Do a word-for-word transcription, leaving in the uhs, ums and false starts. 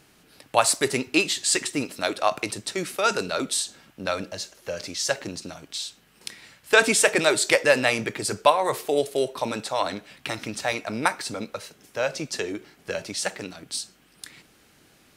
by splitting each sixteenth note up into two further notes known as thirty-second notes. thirty-second notes get their name because a bar of four four common time can contain a maximum of thirty-two thirty-second notes.